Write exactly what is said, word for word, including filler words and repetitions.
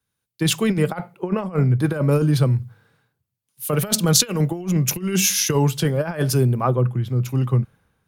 det er sgu egentlig ret underholdende, det der med ligesom, for det første, man ser nogle gode sådan, trylleshows ting, og jeg har altid en meget godt kunne lide sådan noget tryllekunst.